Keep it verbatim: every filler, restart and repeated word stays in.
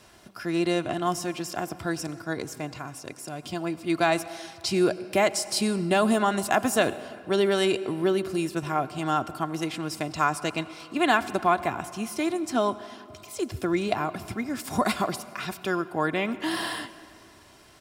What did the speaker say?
creative, and also just as a person, Kurt is fantastic. So I can't wait for you guys to get to know him on this episode. Really, really, really pleased with how it came out. The conversation was fantastic. And even after the podcast, he stayed until, I think he stayed three hours, three or four hours after recording.